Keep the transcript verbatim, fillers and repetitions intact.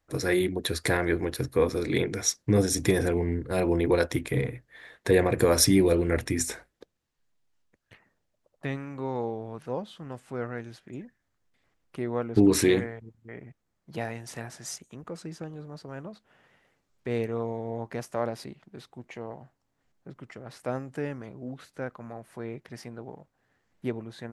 Pues hay muchos cambios, muchas cosas lindas. No sé si tienes algún álbum igual a ti que te haya marcado así o algún artista. Tengo dos, uno fue Rails B, que igual lo Uh, sí. escuché eh, ya en ser hace cinco o seis años más o menos, pero que hasta ahora sí, lo escucho, lo escucho bastante, me gusta cómo fue creciendo y evolucionando